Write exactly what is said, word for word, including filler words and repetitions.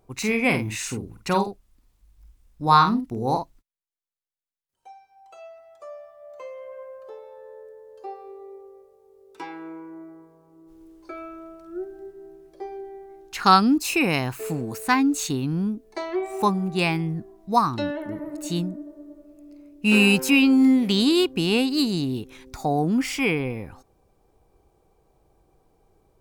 之任蜀州。王勃。城阙辅三秦，烽烟望五津。与君离别意，同是